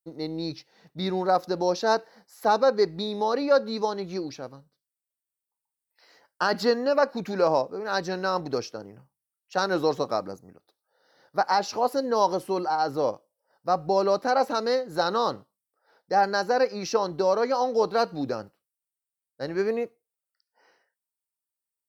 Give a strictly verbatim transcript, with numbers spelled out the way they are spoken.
نیک بیرون رفته باشد سبب بیماری یا دیوانگی او شوند. اجنه و کوتوله ها، ببین اجنه هم بود داشتن اینا چند هزار سال قبل از میلاد، و اشخاص ناقص الاعضا و بالاتر از همه زنان در نظر ایشان دارای آن قدرت بودند. یعنی ببینید